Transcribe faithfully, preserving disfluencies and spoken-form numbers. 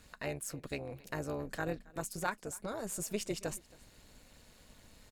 einzubringen. Also gerade was du sagtest, ne, es ist wichtig, dass